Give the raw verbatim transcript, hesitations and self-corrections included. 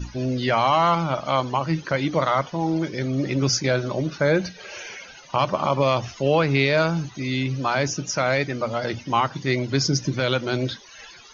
Ja, äh, mache ich K I-Beratung im industriellen Umfeld, habe aber vorher die meiste Zeit im Bereich Marketing, Business Development